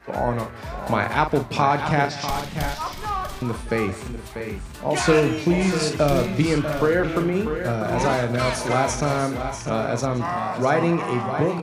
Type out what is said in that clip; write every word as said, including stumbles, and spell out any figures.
on my Apple Podcast in the faith. Also, please uh, be in prayer for me uh, as I announced last time, uh, as I'm writing a book